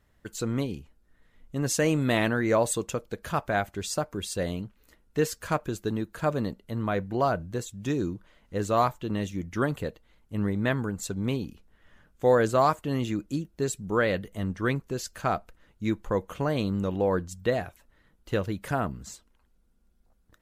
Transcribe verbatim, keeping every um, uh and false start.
of me. In the same manner he also took the cup after supper, saying, This cup is the new covenant in my blood. This do, as often as you drink it, in remembrance of me. For as often as you eat this bread and drink this cup, you proclaim the Lord's death till he comes.